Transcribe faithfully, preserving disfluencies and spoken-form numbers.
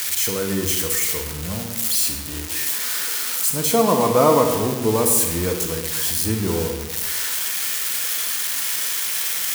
человечковшего в нем в себе. Сначала вода вокруг была светлой, зеленой.